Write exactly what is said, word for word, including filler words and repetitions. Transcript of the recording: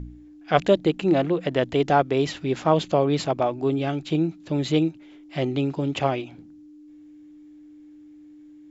After taking a look at the database, we found stories about Goh Yihan Chao Tzee Cheng and Lee Khoon Choy